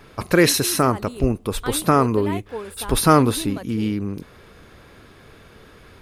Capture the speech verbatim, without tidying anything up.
a trecentosessanta, appunto, spostandovi, spostandosi i